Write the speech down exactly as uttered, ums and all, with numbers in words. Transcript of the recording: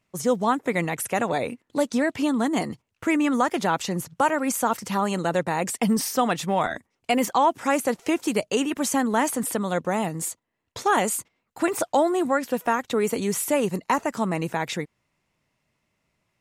you'll want for your next getaway, like European linen, premium luggage options, buttery soft Italian leather bags, and so much more. And is all priced at fifty to eighty percent less than similar brands. Plus, Quince only works with factories that use safe and ethical manufacturing.